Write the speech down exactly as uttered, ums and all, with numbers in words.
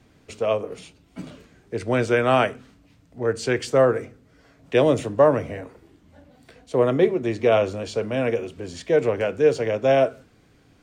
to others. It's Wednesday night. We're at six thirty. Dylan's from Birmingham. So when I meet with these guys and they say, man, I got this busy schedule, I got this, I got that,